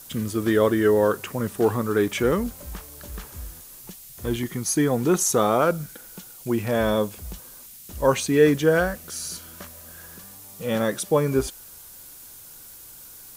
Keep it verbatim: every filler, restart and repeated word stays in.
of the AudioArt twenty-four hundred H O. As you can see on this side, we have R C A jacks, and I explained this